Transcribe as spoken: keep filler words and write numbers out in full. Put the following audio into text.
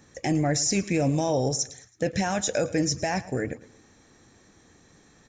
and marsupial moles, the pouch opens backward.